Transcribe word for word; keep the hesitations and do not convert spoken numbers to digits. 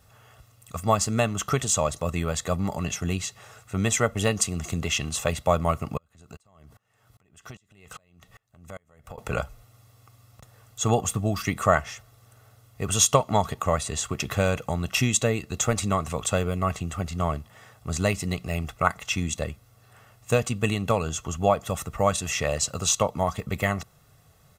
Of Mice and Men was criticised by the U S government on its release for misrepresenting the conditions faced by migrant workers at the time, but it was critically acclaimed and very, very popular. So what was the Wall Street crash? It was a stock market crisis which occurred on the Tuesday, the twenty-ninth of October nineteen twenty-nine, and was later nicknamed Black Tuesday. thirty billion dollars was wiped off the price of shares as the stock market began.